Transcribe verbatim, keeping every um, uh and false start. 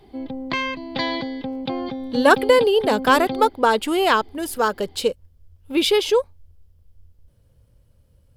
લગ્નની નકારાત્મક બાજુએ આપનું સ્વાગત છે. વિશે શું?